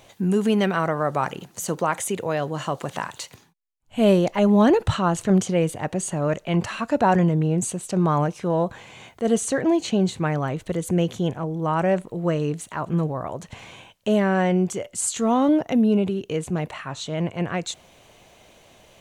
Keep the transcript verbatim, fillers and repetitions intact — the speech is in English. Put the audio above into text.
moving them out of our body. So black seed oil will help with that. Hey, I want to pause from today's episode and talk about an immune system molecule that has certainly changed my life, but is making a lot of waves out in the world. And strong immunity is my passion, and I